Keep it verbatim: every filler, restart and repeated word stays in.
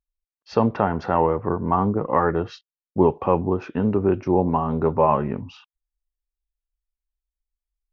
Sometimes, however, manga artists will publish individual manga volumes.